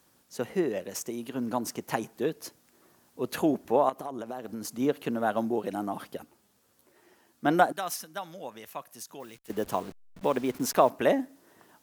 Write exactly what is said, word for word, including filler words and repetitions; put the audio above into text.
så høres det i grunn ganske teit ut å tro på at alle verdens dyr kunne være ombord i denne arken. Men da, da, da må vi faktisk gå litt i detalj, både vitenskapelig